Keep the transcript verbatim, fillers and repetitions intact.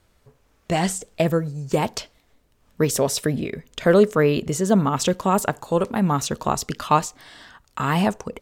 best ever yet resource for you. Totally free. This is a masterclass. I've called it my masterclass because I have put